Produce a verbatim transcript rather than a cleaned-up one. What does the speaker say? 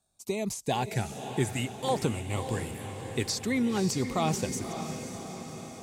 Stamps dot com is the ultimate no-brainer. It streamlines your processes,